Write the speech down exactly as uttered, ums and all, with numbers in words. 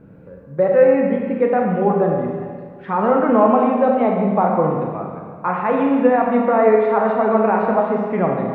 ব্যাটারির দিক থেকে এটা মোর দ্যান ডিসেন্ট। সাধারণত নর্মাল ইউজে আপনি একদিন পার করে নিতে পারবেন, আর হাই ইউজে আপনি প্রায় সাড়ে ছয় ঘন্টার আশেপাশে স্ক্রিন অন টাইম